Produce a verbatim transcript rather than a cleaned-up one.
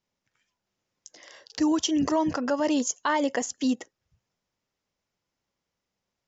ты очень громко говорить алика спит